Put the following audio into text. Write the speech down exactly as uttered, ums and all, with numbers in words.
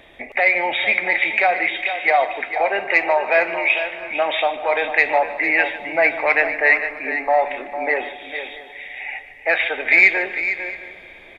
Tem um significado especial, porque quarenta e nove anos não são quarenta e nove dias, nem quarenta e nove meses. É servir